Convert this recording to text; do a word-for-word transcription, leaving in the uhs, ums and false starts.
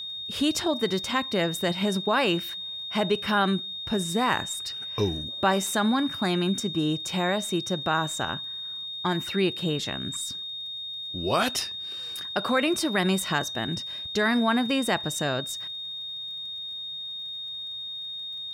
he told the detectives that his wife had become possessed oh. by someone claiming to be Teresita Basa on three occasions. What? According to Remy's husband, during one of these episodes,